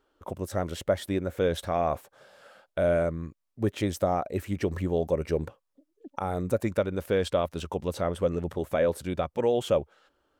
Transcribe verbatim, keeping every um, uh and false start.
a couple of times, especially in the first half, um, which is that if you jump, you've all got to jump. And I think that in the first half, there's a couple of times when Liverpool failed to do that. But also,